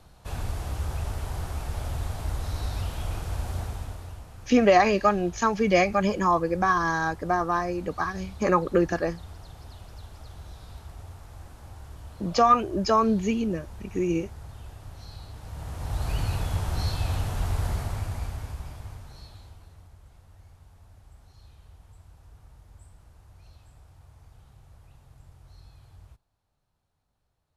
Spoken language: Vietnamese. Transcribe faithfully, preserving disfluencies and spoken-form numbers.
Phim đấy anh ấy còn xong phim đấy anh còn hẹn hò với cái bà cái bà vai độc ác ấy, hẹn hò đời thật ấy. John John Jean à hay cái gì ấy.